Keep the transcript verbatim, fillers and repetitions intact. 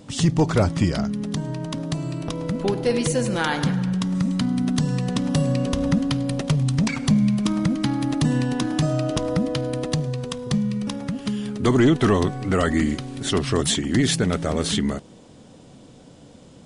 Hipokratija. Putevi saznanja. Dobro jutro, dragi slušalci. Vi ste na talasima